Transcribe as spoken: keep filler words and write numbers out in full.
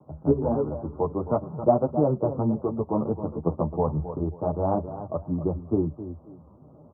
Elvesztük fotósra, de hát a kiállításban nyitottakon összefutottam Pornis Péterrel, aki ugye Szék